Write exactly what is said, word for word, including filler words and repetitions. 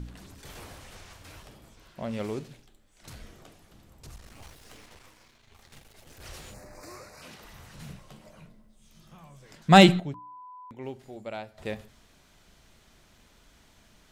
On e lud. Majku glupu, brate.